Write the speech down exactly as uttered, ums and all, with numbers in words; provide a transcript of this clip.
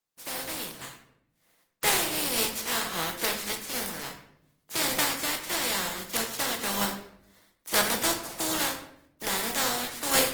尽力了，邓丽云恰好这时进来，见大家这样就笑着问：怎么都哭了？难道是为